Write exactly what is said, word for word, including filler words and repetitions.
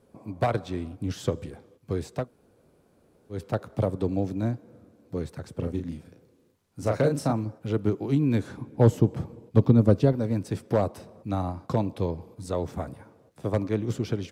bardziej niż sobie, bo jest tak, bo jest tak prawdomówny, bo jest tak sprawiedliwy. Zachęcam, żeby u innych osób dokonywać jak najwięcej wpłat na konto zaufania. W Ewangelii usłyszeliśmy